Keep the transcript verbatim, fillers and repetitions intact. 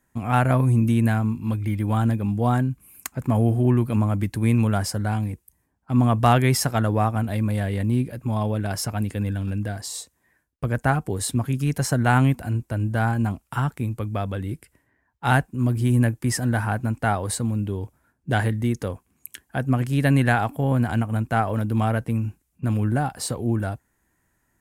Ang araw hindi na magliliwanag ang buwan at mahuhulog ang mga bituin mula sa langit. Ang mga bagay sa kalawakan ay mayayanig at mawawala sa kani-kanilang landas. Pagkatapos makikita sa langit ang tanda ng aking pagbabalik at maghihinagpis ang lahat ng tao sa mundo dahil dito. At makikita nila ako na anak ng tao na dumarating na mula sa ulap.